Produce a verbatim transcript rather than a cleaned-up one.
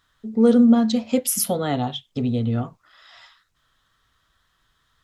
Bunların bence hepsi sona erer gibi geliyor.